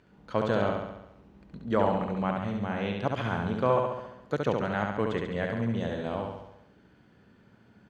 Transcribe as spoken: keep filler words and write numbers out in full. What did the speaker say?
เขาจะยอมอนุมัติให้ไหมถ้าผ่านนี่ก็ก็จบแล้วนะโปรเจกต์นี้ก็ไม่มีอะไรแล้ว